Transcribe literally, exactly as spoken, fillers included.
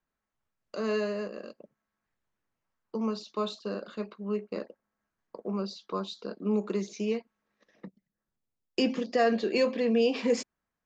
uh, uma suposta república, uma suposta democracia, e portanto, eu para mim,